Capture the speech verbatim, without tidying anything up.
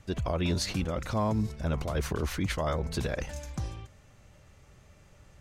Visit audience key dot com and apply for a free trial today.